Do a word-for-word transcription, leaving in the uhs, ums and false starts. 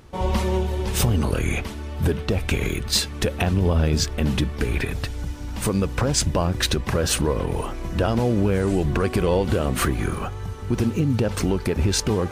Finally, the decades to analyze and debate it. From the press box to press row, Donald Ware will break it all down for you with an in-depth look at historic